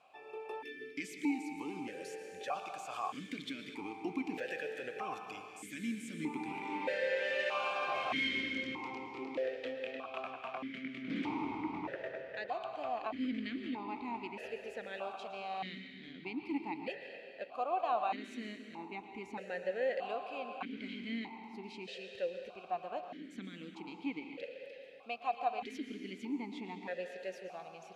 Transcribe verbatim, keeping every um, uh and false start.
S B S World News ජාතික සහ අන්තර්ජාතිකව ඔබට වැදගත් වන ප්‍රවෘත්ති සැනින් සමීප කරයි. අදත් අපි හිමනම් ලෝවට විදේශ විත්ති සමාලෝචනය වෙන් කරගන්නේ කොරෝනා වෛරස් ව්‍යාප්තිය සම්බන්ධව ලෝකයෙන් අපිට හෙන සුවිශේෂී ප්‍රවෘත්ති පිළිබඳව සමාලෝචනය කෙරෙන්නට. මේ කර්තව්‍යයට සුපුරුදු ලෙසින් දැන් ශ්‍රී ලංකාවේ සිට සූදානම්